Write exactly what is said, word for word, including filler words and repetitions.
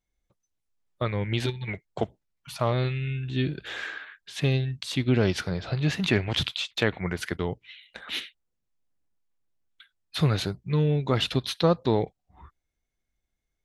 あの、水を飲むコップさんじゅっセンチぐらいですかね。さんじゅっセンチよりもうちょっとちっちゃいかもですけど、そうなんですよ。のが一つと、あと、